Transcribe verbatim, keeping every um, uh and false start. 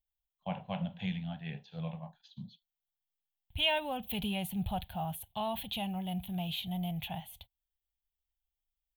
quite, quite an appealing idea to a lot of our customers. P I World videos and podcasts are for general information and interest.